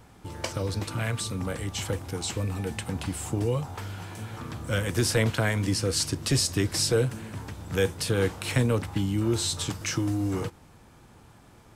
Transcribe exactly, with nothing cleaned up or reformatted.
a thousand times, and my age factor is one hundred twenty-four. Uh, at the same time, these are statistics uh, that uh, cannot be used to